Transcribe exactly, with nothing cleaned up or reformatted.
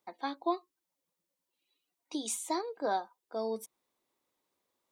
发光。第三个钩子